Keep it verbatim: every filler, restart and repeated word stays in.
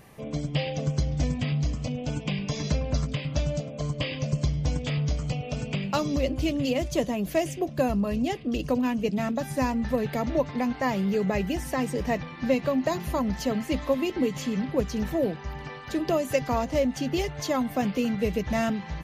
Ông Nguyễn Thiên Nghĩa trở thành Facebooker mới nhất bị Công an Việt Nam bắt giam với cáo buộc đăng tải nhiều bài viết sai sự thật về công tác phòng chống dịch covid mười chín của chính phủ. Chúng tôi sẽ có thêm chi tiết trong phần tin về Việt Nam.